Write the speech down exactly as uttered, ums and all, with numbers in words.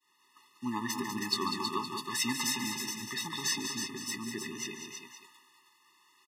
Una vez terminan sus manos, los pacientes empiezan a recibir una intervención de deliciencia.